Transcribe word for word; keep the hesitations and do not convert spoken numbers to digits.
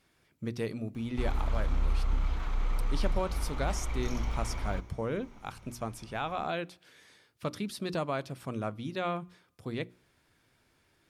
mit der Immobilie arbeiten möchten. Ich habe heute zu Gast den Pascal Poll, achtundzwanzig Jahre alt, Vertriebsmitarbeiter von Lavida, Projekt